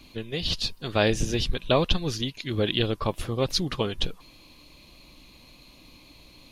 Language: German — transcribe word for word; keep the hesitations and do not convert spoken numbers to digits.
Nicht, weil sie sich mit lauter Musik über ihre Kopfhörer zudröhnte.